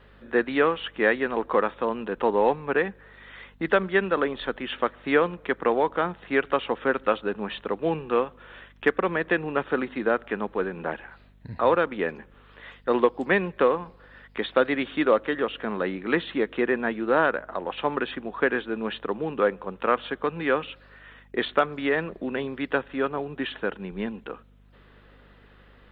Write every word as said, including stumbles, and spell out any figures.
de Dios que hay en el corazón de todo hombre y también de la insatisfacción que provocan ciertas ofertas de nuestro mundo que prometen una felicidad que no pueden dar. Ahora bien, el documento que está dirigido a aquellos que en la Iglesia quieren ayudar a los hombres y mujeres de nuestro mundo a encontrarse con Dios, es también una invitación a un discernimiento.